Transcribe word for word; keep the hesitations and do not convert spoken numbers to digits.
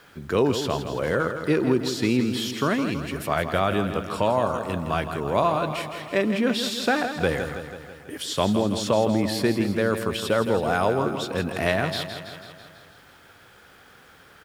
Go somewhere? It would seem strange if I got in the car in my garage and just sat there. If someone saw me sitting there for several hours and asked,